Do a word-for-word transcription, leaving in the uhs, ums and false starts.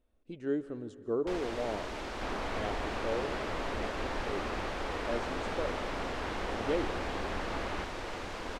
He drew from his girdle a log, half the coal, half the cake, as he spoke, and gave it.